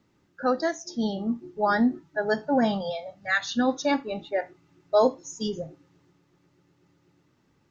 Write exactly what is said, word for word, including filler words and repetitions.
Kota's team won the Lithuanian national championship both seasons.